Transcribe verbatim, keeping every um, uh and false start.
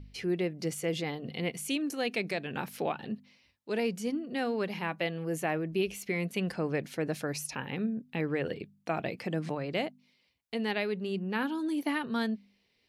intuitive decision, and it seemed like a good enough one. What I didn't know would happen was I would be experiencing COVID for the first time. I really thought I could avoid it, and that I would need not only that month,